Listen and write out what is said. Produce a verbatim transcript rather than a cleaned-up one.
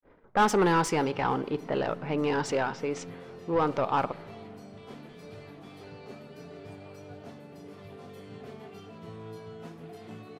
Tämä on sellainen asia, mikä on itselle hengen asia, siis luontoarvo.